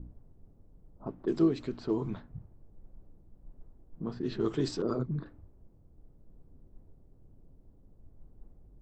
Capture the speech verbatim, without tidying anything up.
Habt ihr durchgezogen, muss ich wirklich sagen.